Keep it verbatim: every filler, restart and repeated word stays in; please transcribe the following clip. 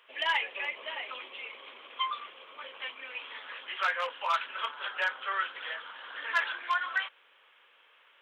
Dai, dai, dai. He's like, oh fuck, no, the damn tourist again.